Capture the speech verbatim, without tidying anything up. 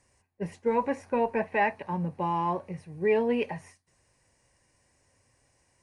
The stroboscope effect on the ball is really a